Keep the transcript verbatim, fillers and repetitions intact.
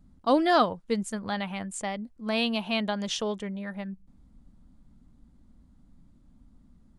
"Oh no," Vincent Lenehan said, laying a hand on the shoulder near him.